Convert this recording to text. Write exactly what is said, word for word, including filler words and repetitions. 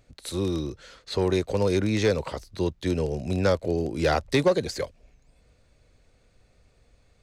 つ、それ、この エルイージェー の活動っていうのをみんなこうやっていくわけですよ。